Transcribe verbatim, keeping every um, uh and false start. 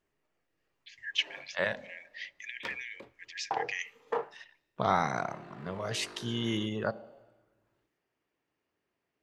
É. Pá, mano, eu acho que.